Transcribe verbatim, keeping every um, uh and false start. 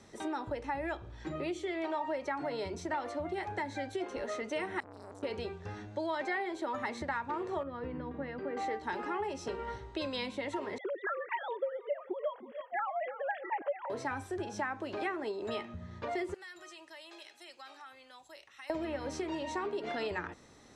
新闻会太热，于是运动会将会延期到秋天，但是具体的时间还不确定。不过詹仁雄还是大方透露，运动会会是团康类型，避免选手们走向私底下不一样的一面。粉丝们不仅可以免费观看运动会，还会有限定商品可以拿。